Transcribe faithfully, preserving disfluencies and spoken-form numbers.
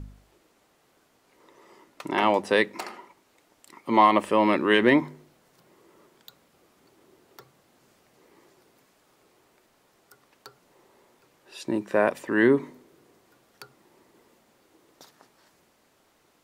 Now we'll take the monofilament ribbing, sneak that through,